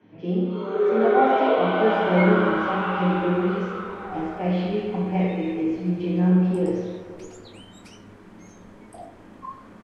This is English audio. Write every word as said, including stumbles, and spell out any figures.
Okay, Singapore still offers value in some categories, especially compared with its regional peers.